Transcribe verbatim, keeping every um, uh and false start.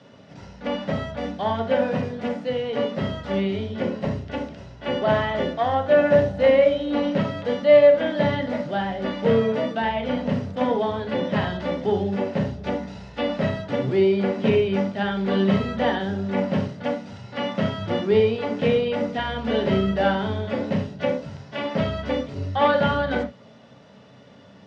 Others say it's strange, while others say the devil and his wife were fighting for one hand bowl. The rain came tumbling down, the rain came tumbling down.